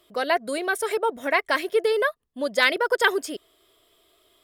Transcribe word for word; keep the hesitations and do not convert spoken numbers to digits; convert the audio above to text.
ଗଲା ଦୁଇ ମାସ ହେବ ଭଡ଼ା କାହିଁକି ଦେଇନ? ମୁଁ ଜାଣିବାକୁ ଚାହୁଁଛି।